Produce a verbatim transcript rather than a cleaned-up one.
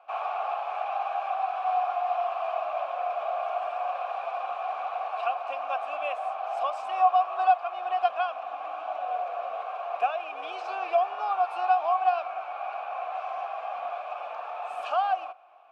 キャプテンがツーベース、そしてよばん村上宗隆、だいにじゅうよんごうのツーランホームラン。さあ